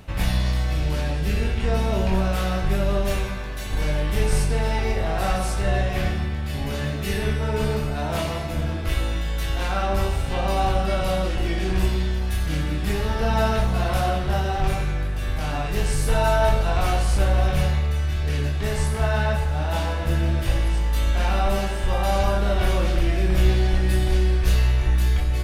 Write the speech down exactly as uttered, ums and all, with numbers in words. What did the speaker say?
Where you go, I'll go. Where you stay, I'll stay. When you move, I'll move. I will follow you. Who you love, I'll love. How you serve, I'll serve. In this life I'll lose. I will follow you.